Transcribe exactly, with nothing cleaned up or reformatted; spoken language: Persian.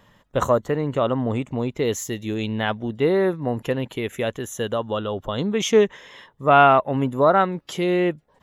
به خاطر اینکه حالا محیط محیط استدیویی نبوده ممکنه کیفیت صدا بالا و پایین بشه و امیدوارم که